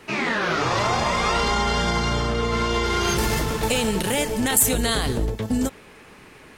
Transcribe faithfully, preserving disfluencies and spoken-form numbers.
En Red Nacional. No